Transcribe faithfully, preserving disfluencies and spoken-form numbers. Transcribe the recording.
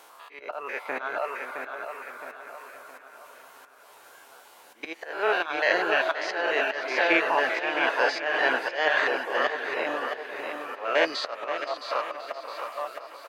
يدلون على أن الفساد الذي فيهم فيه فسادا داخل قلوبهم وليس الرأس